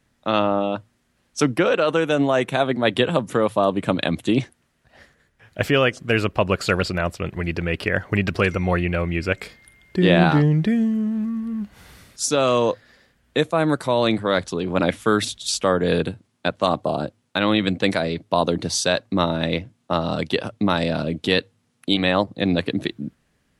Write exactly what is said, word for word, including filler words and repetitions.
Uh, so good, other than like having my GitHub profile become empty. I feel like there's a public service announcement we need to make here. We need to play the More You Know music. Dun, yeah. Dun, dun. So, if I'm recalling correctly, when I first started at Thoughtbot, I don't even think I bothered to set my uh, Git, my uh, Git email in the